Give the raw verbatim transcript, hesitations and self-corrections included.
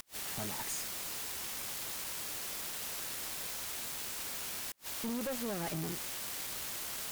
بالعكس. Liebe HörerInnen,